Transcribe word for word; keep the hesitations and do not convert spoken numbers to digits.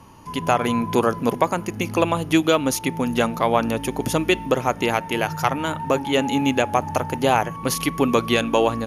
Kita ring turret merupakan titik lemah juga, meskipun jangkauannya cukup sempit. Berhati-hatilah karena bagian ini dapat terkejar. Meskipun bagian bawahnya